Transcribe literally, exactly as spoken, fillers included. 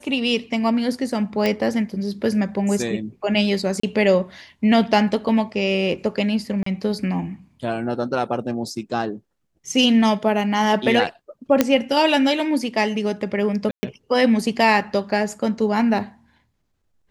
escribir, tengo amigos que son poetas, entonces pues me pongo a escribir Sí, con ellos o así, pero no tanto como que toquen instrumentos, no. claro, no tanto la parte musical. Sí, no, para nada. Y Pero, a- por cierto, hablando de lo musical, digo, te pregunto, ¿qué tipo de música tocas con tu banda?